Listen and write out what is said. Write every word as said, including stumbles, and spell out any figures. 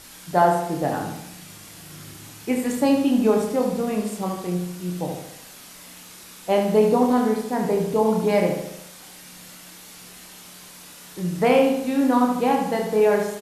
does to them. It's the same thing, you're still doing something to people. And they don't understand, they don't get it. They do not get that they are